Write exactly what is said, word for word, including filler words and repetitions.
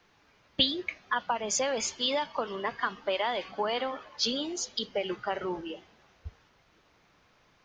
Pink aparece vestida con una campera de cuero, jeans y peluca rubia.